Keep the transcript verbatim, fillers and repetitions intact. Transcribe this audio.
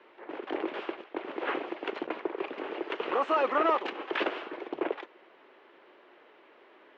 Бросаю гранату!